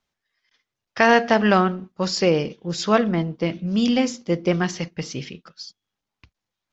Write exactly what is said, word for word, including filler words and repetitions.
Cada tablón posee usualmente miles de temas específicos.